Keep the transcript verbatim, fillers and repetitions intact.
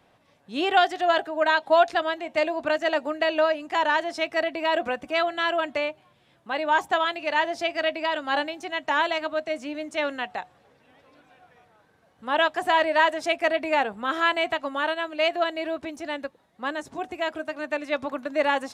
ఈ రోజు వరకు కూడా కోట్ల మంది తెలుగు ప్రజల గుండెల్లో ఇంకా రాజశేఖర రెడ్డి గారు బ్రతికే ఉన్నారు అంటే మరి వాస్తవానికి రాజశేఖర రెడ్డి గారు మరణించినట్టా లేకపోతే జీవించే ఉన్నట్ట? మరొకసారి రాజశేఖర రెడ్డి గారు మహానేతకు మరణం లేదు అని నిరూపించినందుకు మనస్ఫూర్తిగా కృతజ్ఞతలు చెప్పుకుంటుంది రాజశేఖర